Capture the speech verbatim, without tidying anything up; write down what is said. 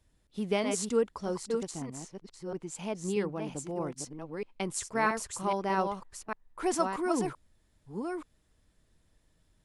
He then stood close to the fence, with his head near one of the boards, and Scraps called out, "Crizzle Crew!"